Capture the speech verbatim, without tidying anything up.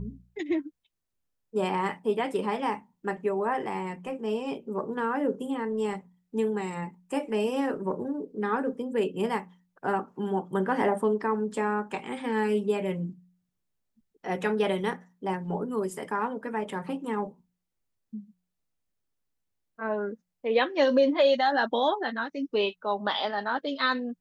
Dạ, thì đó chị thấy là mặc dù á, là các bé vẫn nói được tiếng Anh nha, nhưng mà các bé vẫn nói được tiếng Việt, nghĩa là ờ, một mình có thể là phân công cho cả hai gia đình. Ờ, trong gia đình á là mỗi người sẽ có một cái vai trò khác nhau. Ừ, thì giống như Bin Thi đó là bố là nói tiếng Việt còn mẹ là nói tiếng Anh,